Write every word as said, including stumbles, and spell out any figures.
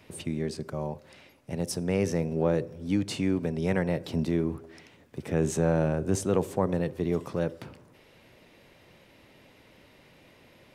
a few years ago. And it's amazing what YouTube and the internet can do, because uh, this little four minute video clip